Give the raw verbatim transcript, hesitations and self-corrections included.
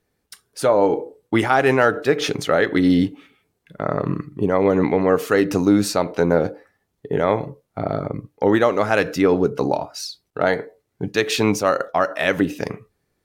So we hide in our addictions, right? We, um, you know, when when we're afraid to lose something, uh, you know, um, or we don't know how to deal with the loss, right? Addictions are are everything.